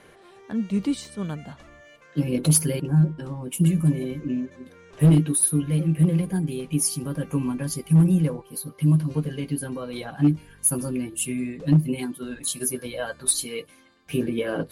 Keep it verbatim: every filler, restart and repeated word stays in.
안 뒤뒤시 쏘난다. 네, 디스레나 춘주간에 변에 또 술래 변에 단데 디스심바다 좀 만다시 테마니래 오케소 테마 당보다 레디 잠바야 아니 상점내 주 엔디네양조 시그질이야 도시 필이야